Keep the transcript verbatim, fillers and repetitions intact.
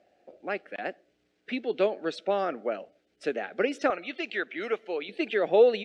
like that. People don't respond well to that. But he's telling them, you think you're beautiful, you think you're holy,